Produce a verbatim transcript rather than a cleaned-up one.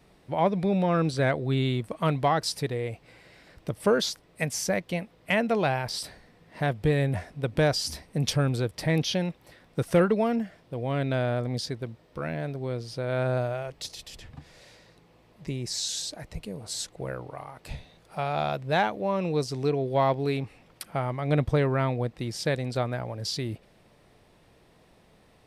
All the boom arms that we've unboxed today, the first and second and the last have been the best in terms of tension. The third one, the one, uh, let me see, the brand was uh, the, I think it was Square Rock. Uh, that one was a little wobbly. Um, I'm going to play around with the settings on that one and see.